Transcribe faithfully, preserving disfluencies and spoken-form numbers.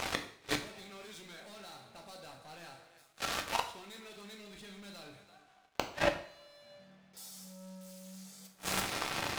Ό,τι γνωρίζουμε όλα, τα πάντα, παρέα. Στον ύμνο των ύμνων του heavy metal.